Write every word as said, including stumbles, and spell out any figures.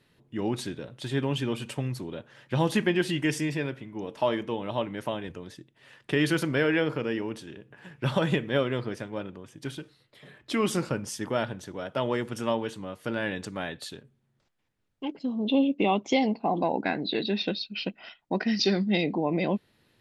油脂的，这些东西都是充足的。然后这边就是一个新鲜的苹果，掏一个洞，然后里面放一点东西，可以说是没有任何的油脂，然后也没有任何相关的东西，就是就是很奇怪，很奇怪。但我也不知道为什么芬兰人这么爱吃。那可能就是比较健康吧，我感觉就是就是我感觉美国没有。